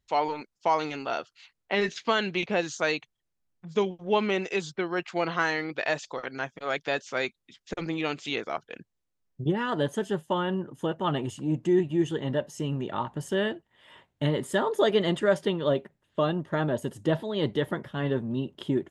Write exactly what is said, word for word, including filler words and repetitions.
falling falling in love. And it's fun because it's like the woman is the rich one hiring the escort, and I feel like that's like something you don't see as often. Yeah, that's such a fun flip on it because you do usually end up seeing the opposite. And it sounds like an interesting, like, fun premise. It's definitely a different kind of meet cute